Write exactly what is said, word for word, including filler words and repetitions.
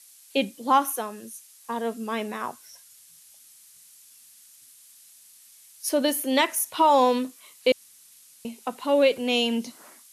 it blossoms out of my mouth. So this next poem is a poet named